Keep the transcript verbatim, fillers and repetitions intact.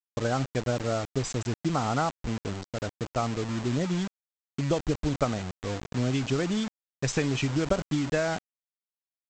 anche per questa settimana, appunto state aspettando di lunedì, il doppio appuntamento, lunedì, giovedì, essendoci due partite